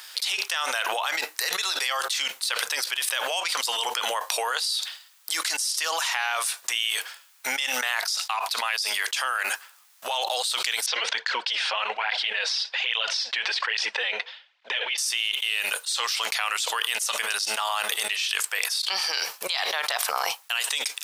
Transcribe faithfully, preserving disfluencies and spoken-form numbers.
take down that wall, I mean, admittedly they are two separate things, but if that wall becomes a little bit more porous, you can still have the min-max optimizing your turn while also getting some of the kooky fun wackiness, hey, let's do this crazy thing, that we see in social encounters or in something that is non-initiative based. Mm-hmm. Yeah, no, definitely. And I think